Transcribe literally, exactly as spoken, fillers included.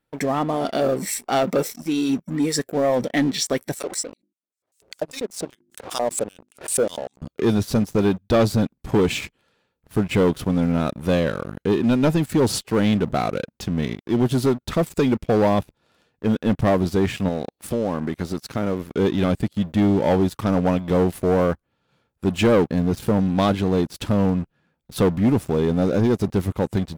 drama of uh, both the music world and just like the folk scene. I think it's a confident film in the sense that it doesn't push for jokes when they're not there. It, nothing feels strained about it to me, which is a tough thing to pull off in improvisational form, because it's kind of, you know, I think you do always kind of want to go for the joke, and this film modulates tone so beautifully, and I think that's a difficult thing to